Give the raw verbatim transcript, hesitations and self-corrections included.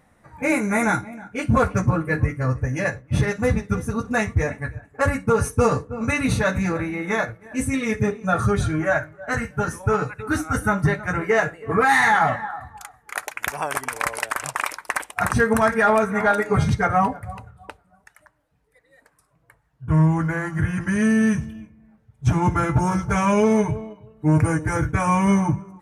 नहीं नैना, एक बार तो बोल कर देखा होता है यार, शायद मैं भी तुमसे उतना ही प्यार करता। अरे दोस्तों, मेरी शादी हो रही है यार, इसीलिए तो इतना खुश हूँ यार। अरे दोस्तों, कुछ तो समझा करो यार। वाह, अक्षय कुमार की आवाज निकालने की कोशिश कर रहा हूँ। डोंट एंग्री मी, जो मैं बोलता हूँ वो मैं करता हूँ।